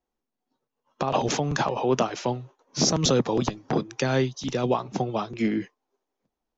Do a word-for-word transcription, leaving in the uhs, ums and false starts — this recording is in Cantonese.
八號風球好大風，深水埗營盤街依家橫風橫雨